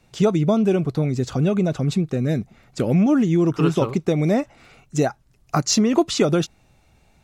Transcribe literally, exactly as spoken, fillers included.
기업 임원들은 보통 이제 저녁이나 점심 때는 이제 업무를 이유로 부를 그렇죠. 수 없기 때문에 이제 아침 일곱 시, 여덟 시